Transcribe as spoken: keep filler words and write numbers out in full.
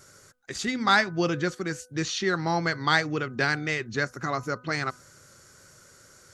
She might would have just for this this sheer moment might would have done that just to call herself playing a